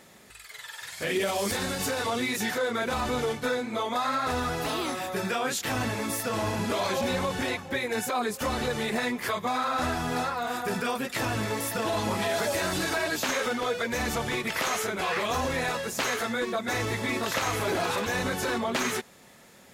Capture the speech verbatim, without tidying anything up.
Hey yo, nemen ze mal easy, kommen runter und dünn normal. Denn da ist keiner im Storm. Da ist niemand Big Business, alle strugglen wie Henk Kavan. Denn da wird keiner im Storm. Und ihre Gärtchen wollen schreiben, neu benehmen so wie die Kassen. Aber alle Härten sicher müssen am Ende wieder schaffen. Also nemen ze mal easy.